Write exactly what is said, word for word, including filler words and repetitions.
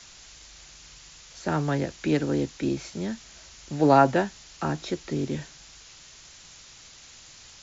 Самая первая песня Влада А четыре.